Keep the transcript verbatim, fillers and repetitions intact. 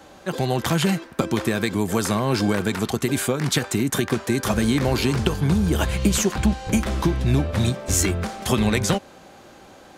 Pendant le trajet, papoter avec vos voisins, jouer avec votre téléphone, chatter, tricoter, travailler, manger, dormir et surtout économiser. Prenons l'exemple.